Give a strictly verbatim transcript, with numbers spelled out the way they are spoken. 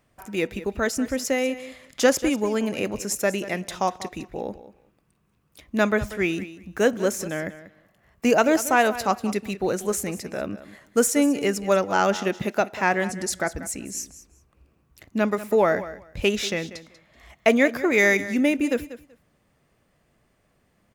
to be a people person per se. Just be willing and able to study and talk to people. Number three, good listener. The other side of talking to people is listening to them. Listening is what allows you to pick up patterns and discrepancies. Number four, patient. In your career, you may be the